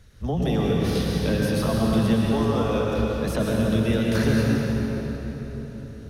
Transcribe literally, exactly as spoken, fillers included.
Bon, mais euh, euh, ce sera mon deuxième point, euh, ça va nous donner un très